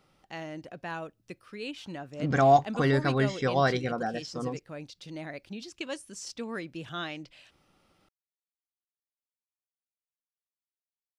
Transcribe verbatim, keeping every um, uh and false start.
broccoli, cavolfiori, che vabbè adesso non...